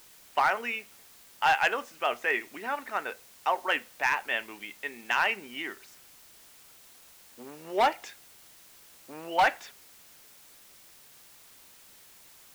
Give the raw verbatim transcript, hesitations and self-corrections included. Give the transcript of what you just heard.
finally, I, I know this is about to say, we haven't gotten an outright Batman movie in nine years. What? What?